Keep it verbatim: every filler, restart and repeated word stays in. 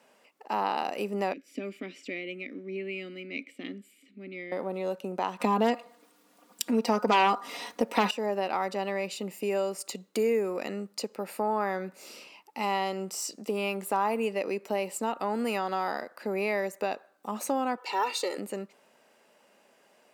Uh, even though it's so frustrating, it really only makes sense when you're when you're looking back at it. We talk about the pressure that our generation feels to do and to perform, and the anxiety that we place not only on our careers but also on our passions. And